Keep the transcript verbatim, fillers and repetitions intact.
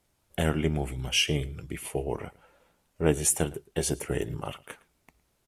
Early movie machine before registered as a trademark.